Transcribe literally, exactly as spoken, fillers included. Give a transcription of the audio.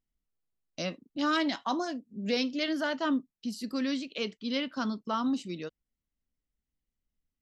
E, yani ama renklerin zaten psikolojik etkileri kanıtlanmış biliyorsun.